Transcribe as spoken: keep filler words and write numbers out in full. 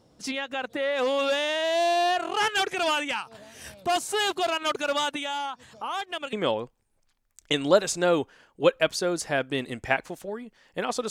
करते हुए run out करवा दिया, तौसीफ को रन आउट करवा दिया। आठ number email and let us know what episodes have been impactful for you, and also just